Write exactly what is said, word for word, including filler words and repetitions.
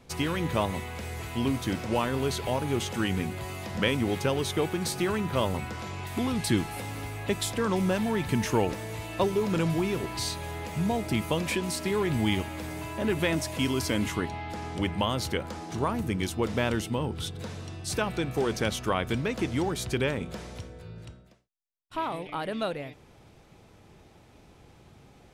steering column, Bluetooth wireless audio streaming, manual telescoping steering column, Bluetooth, external memory control, aluminum wheels, multifunction steering wheel, and advanced keyless entry. With Mazda, driving is what matters most. Stop in for a test drive and make it yours today. Hall Automotive.